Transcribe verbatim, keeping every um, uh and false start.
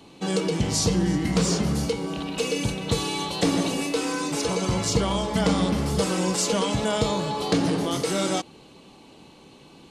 In these streets, it's coming on strong now, coming on strong now. In my gut,